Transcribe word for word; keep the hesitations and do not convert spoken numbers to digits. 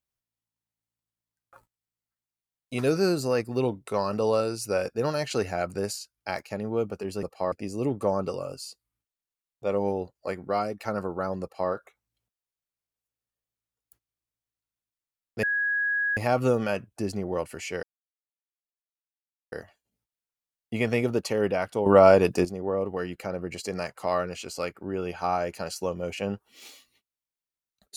You know those like little gondolas that they don't actually have this at Kennywood, but there's like a park, these little gondolas that'll like ride kind of around the park. They have them at Disney World for sure. You can think of the pterodactyl ride at Disney World where you kind of are just in that car and it's just like really high, kind of slow motion.